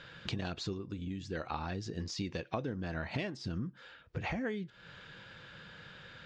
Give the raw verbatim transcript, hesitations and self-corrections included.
can absolutely use their eyes and see that other men are handsome, but Harry